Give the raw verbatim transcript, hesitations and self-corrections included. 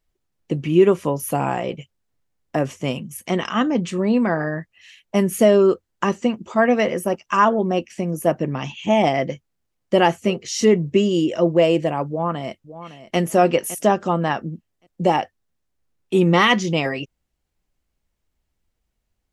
the beautiful side of things. And I'm a dreamer. And so I think part of it is like, I will make things up in my head that I think should be a way that I want it. Want it. And so I get stuck on that, that imaginary